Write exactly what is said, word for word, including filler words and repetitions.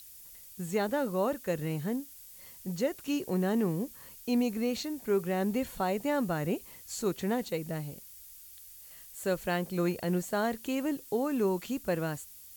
ਜ਼ਿਆਦਾ ਗੌਰ ਕਰ ਰਹੇ ਹਨ, ਜਦ ਕਿ ਉਹਨਾਂ ਨੂੰ ਇਮੀਗ੍ਰੇਸ਼ਨ ਪ੍ਰੋਗਰਾਮ ਦੇ ਫਾਇਦਿਆਂ ਬਾਰੇ ਸੋਚਣਾ ਚਾਹੀਦਾ ਹੈ। ਸਰ ਫਰੈਂਕ ਲੋਈ ਅਨੁਸਾਰ ਕੇਵਲ ਉਹ ਲੋਕ ਹੀ ਪ੍ਰਵਾਸ